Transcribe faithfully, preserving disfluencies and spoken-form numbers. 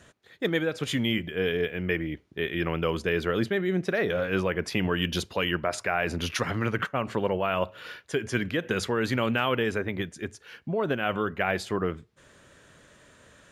Yeah, maybe that's what you need, uh, and maybe, you know, in those days, or at least maybe even today, uh, is like a team where you just play your best guys and just drive them to the ground for a little while to to get this. Whereas, you know, nowadays I think it's it's more than ever guys sort of